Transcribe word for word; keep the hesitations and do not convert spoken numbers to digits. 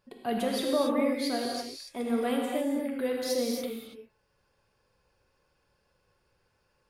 adjustable rear sights, and a lengthened grip safety.